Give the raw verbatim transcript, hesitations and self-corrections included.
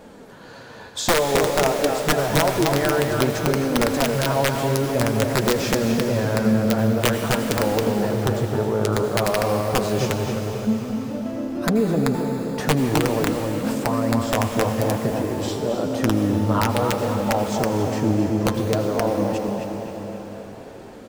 So uh, it's been a healthy marriage between the technology and the tradition, and I'm very comfortable in that particular uh, position. I'm using two really fine software packages uh, to model and also to put together all the